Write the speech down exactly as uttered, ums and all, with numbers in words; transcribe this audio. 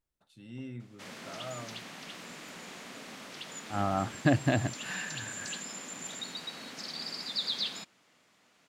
artigos e tal. Ah.